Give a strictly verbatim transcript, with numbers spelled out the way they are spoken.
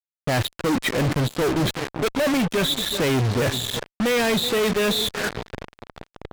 cast coach and consultants. But let me just say this. May I say this?